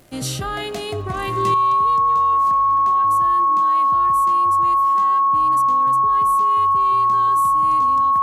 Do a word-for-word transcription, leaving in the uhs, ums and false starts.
is shining brightly in your footsteps, and my heart sings with happiness, chorus my city, the city of